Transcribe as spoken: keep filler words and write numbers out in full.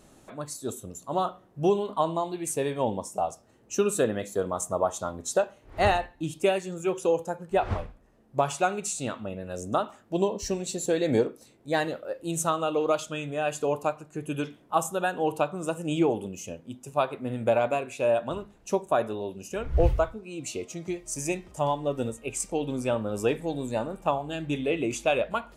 yapmak istiyorsunuz. Ama bunun anlamlı bir sebebi olması lazım. Şunu söylemek istiyorum aslında başlangıçta. Eğer ihtiyacınız yoksa ortaklık yapmayın. Başlangıç için yapmayın en azından. Bunu şunun için söylemiyorum. Yani insanlarla uğraşmayın veya işte ortaklık kötüdür. Aslında ben ortaklığın zaten iyi olduğunu düşünüyorum. İttifak etmenin, beraber bir şeyler yapmanın çok faydalı olduğunu düşünüyorum. Ortaklık iyi bir şey. Çünkü sizin tamamladığınız, eksik olduğunuz yanlarını, zayıf olduğunuz yanlarını tamamlayan birileriyle işler yapmak